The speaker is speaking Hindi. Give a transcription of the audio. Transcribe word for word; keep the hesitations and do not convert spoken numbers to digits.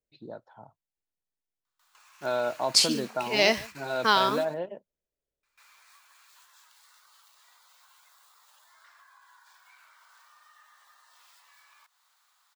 किया था। ऑप्शन देता हूँ। हाँ। पहला है